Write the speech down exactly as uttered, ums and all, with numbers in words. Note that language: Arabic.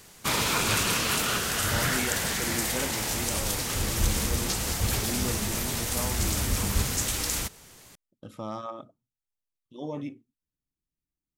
فهو دي